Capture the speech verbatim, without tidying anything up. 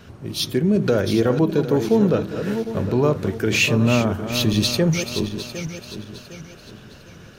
Из тюрьмы, да. И работа этого фонда была прекращена в связи с тем, что